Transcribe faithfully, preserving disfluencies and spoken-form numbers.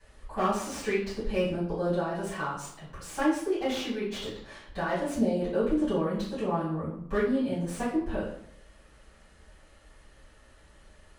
Crossed the street to the pavement below Diva's house, and precisely as she reached it, Diva's maid opened the door into the drawing room, bringing in the second post.